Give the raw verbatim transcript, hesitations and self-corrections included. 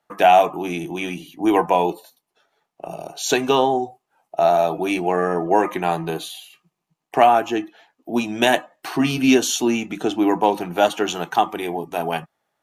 out. We we we were both uh, single. Uh, we were working on this project. We met previously because we were both investors in a company that went